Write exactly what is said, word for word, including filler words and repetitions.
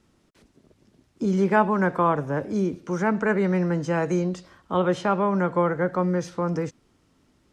Hi lligava una corda i, posant prèviament menjar a dins, el baixava a una gorga com més fonda i